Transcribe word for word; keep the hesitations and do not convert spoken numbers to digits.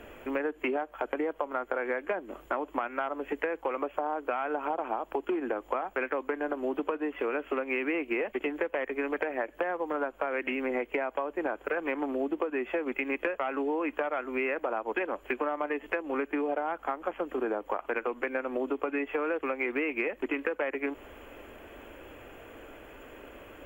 Kilometre තිහක් හතළිහක් පමණ අතරගයක් ගන්නවා. නමුත් මන්නාරම සිට කොළඹ සහ ගාල්ල හරහා පොතුවිල් දක්වා පෙරට ඔබෙන් යන මූදු ප්‍රදේශවල සුළඟේ වේගය විටින්ට පැයට කිලෝමීටර් හැත්තෑ පමණ දක්වා වැඩි වීමේ හැකියාව පවතින අතර මෙම මූදු ප්‍රදේශ විටින්ට රළු හෝ ඉතා රළු වේ බලාපොරොත්තු වෙනවා. ත්‍රිකුණාමලයේ සිට මුලතිව් හරහා කංකසන්තුරේ දක්වා පෙරට ඔබෙන් යන මූදු ප්‍රදේශවල සුළඟේ වේගය විටින්ට පැයට